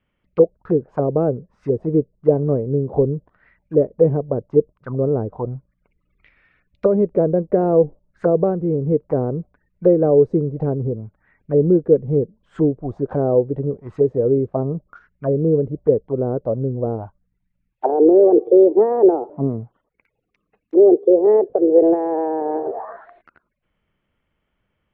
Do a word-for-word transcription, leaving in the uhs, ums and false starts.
ตกถูกชาวบ้านเสียชีวิตอย่างน้อยหนึ่งคนและได้รับบาดเจ็บจำนวนหลายคนต่อเหตุการณ์ดังกล่าวชาวบ้านที่เห็นเหตุการณ์ได้เล่าสิ่งที่ท่านเห็นในมื้อเกิดเหตุสู่ผู้สื่อข่าววิทยุเอเชียเสรีฟังในมื้อวันที่แปดตุลาตอนหนึ่งว่าอ่ามื้อวันที่ห้าเนาะอืมมื้อวันที่ห้าตอนเวลา